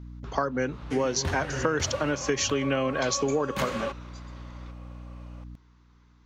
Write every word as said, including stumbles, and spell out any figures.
Department was at first unofficially known as the War Department.